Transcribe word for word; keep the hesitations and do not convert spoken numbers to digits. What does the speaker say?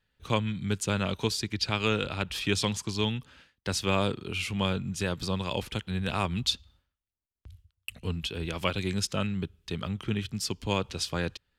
gekommen mit seiner Akustikgitarre, hat vier Songs gesungen. Das war schon mal ein sehr besonderer Auftakt in den Abend. Und äh, ja, weiter ging es dann mit dem angekündigten Support. Das war ja